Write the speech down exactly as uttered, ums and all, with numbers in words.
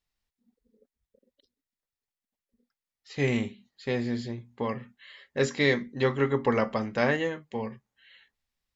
Sí, sí, sí, sí. Por, es que yo creo que por la pantalla, por,